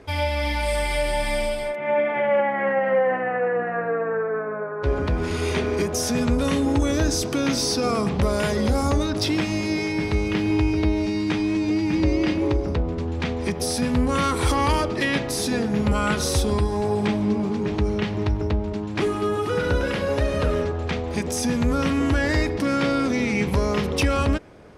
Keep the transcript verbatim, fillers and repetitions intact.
It's in the whispers of biology. It's in my heart, it's in my soul. It's in the